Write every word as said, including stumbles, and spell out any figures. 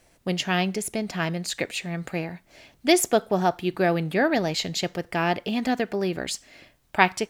when trying to spend time in Scripture and prayer. This book will help you grow in your relationship with God and other believers. Practical